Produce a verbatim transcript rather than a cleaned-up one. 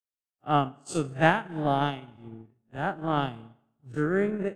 Um, so that line, dude, that line, during the